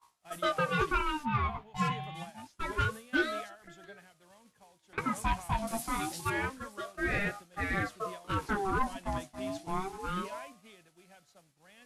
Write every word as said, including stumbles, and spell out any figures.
idea. Well, we'll see if it lasts. Because in the end, the Arabs are going to have their own culture, their own politics, and down the road, we have to make peace with the elements that we're trying to make peace with. The idea that we have some brand